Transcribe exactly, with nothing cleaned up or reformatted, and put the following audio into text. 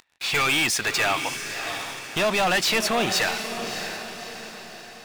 有意思的家伙，要不要来切磋一下？